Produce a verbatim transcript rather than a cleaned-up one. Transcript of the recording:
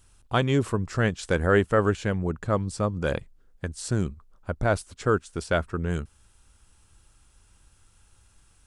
I knew from Trench that Harry Feversham would come someday, and soon. I passed the church this afternoon.